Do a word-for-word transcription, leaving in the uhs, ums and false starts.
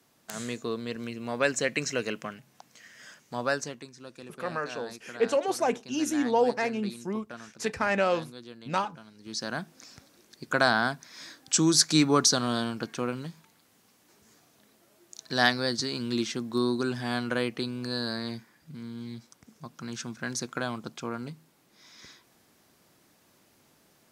మీకు మీరు మీ మొబైల్ సెట్టింగ్స్లోకి వెళ్ళిపోండి. మొబైల్ సెట్టింగ్స్లోకి వెళ్ళిపోయి it's almost like easy low hanging fruit to kind of not చూసారా ఇక్కడ చూస్ కీబోర్డ్స్ అని ఉంటుంది చూడండి. Language English, Google hand writing, ఒక్క నిమిషం ఫ్రెండ్స్ ఇక్కడే ఉంటుంది చూడండి.